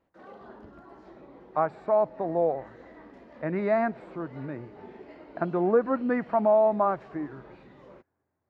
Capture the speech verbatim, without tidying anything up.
I sought the Lord, and He answered me and delivered me from all my fears.